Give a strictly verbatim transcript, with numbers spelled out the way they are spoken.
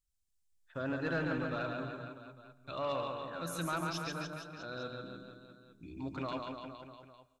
فنادرا لما بقابله. اه بس معاه مشكلة، آه، ممكن أقف.